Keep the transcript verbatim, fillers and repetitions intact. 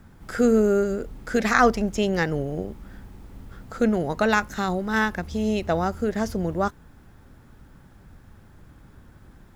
คือคือถ้าเอาจริงๆอ่ะหนูคือหนูก็รักเขามากกับพี่แต่ว่าคือถ้าสมมุติว่า